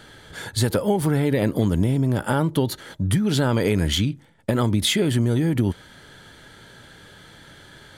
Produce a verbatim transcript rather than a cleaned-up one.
zetten overheden en ondernemingen aan tot duurzame energie en ambitieuze milieudoelen.